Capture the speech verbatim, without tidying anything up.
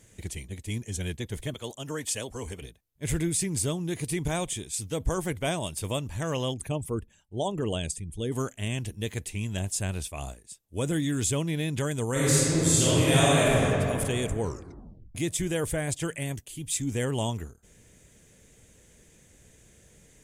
Nicotine. Nicotine is an addictive chemical. Underage sale prohibited. Introducing Zone Nicotine Pouches, the perfect balance of unparalleled comfort, longer-lasting flavor, and nicotine that satisfies. Whether you're zoning in during the race or zoning out after a tough day at work, gets you there faster and keeps you there longer.